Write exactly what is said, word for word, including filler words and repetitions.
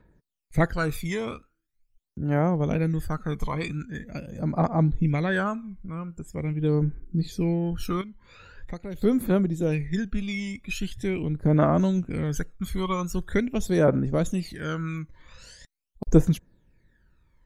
Far Cry vier, ja, war leider nur Far Cry drei in, äh, am, am Himalaya. Ne? Das war dann wieder nicht so schön. Far Cry fünf, ja, mit dieser Hillbilly-Geschichte und keine Ahnung, äh, Sektenführer und so, könnte was werden. Ich weiß nicht, ähm, ob das ein